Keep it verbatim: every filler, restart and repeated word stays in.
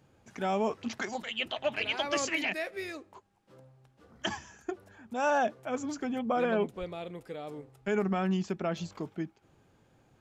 Krávo, počkej, obejdi to, obejdi to, ty svině! Debil! Ne, já jsem schodil barel. Já mám úplně márnou krávu. Je normální, se práší z kopyt.